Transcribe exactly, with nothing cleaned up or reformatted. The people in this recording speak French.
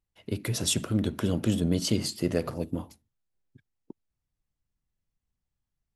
et que ça supprime de plus en plus de métiers, si tu es d'accord avec moi.